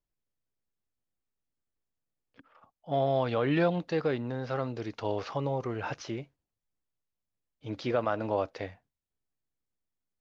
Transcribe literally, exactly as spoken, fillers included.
어, 연령대가 있는 사람들이 더 선호를 하지. 인기가 많은 것 같아.